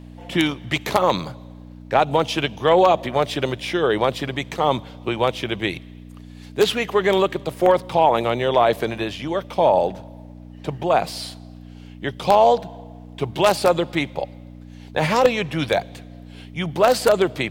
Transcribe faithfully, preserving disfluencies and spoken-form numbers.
to become. God wants you to grow up. He wants you to mature. He wants you to become who he wants you to be. This week, we're going to look at the fourth calling on your life, and it is you are called to bless. You're called to bless other people. Now, how do you do that? You bless other people